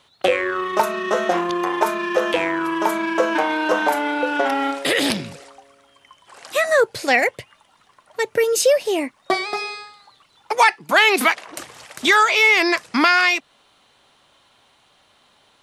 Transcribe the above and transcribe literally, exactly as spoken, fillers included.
Hello, Plurp. What brings you here? What brings me? You're in my